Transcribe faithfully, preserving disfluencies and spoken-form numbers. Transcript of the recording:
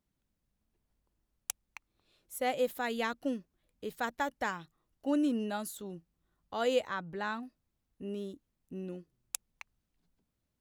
Se efayakun efatata kuninasu oye ablan ni nu.